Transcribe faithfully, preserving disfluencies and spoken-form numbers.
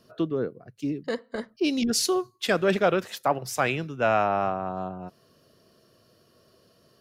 tudo aqui. E nisso, tinha duas garotas que estavam saindo da...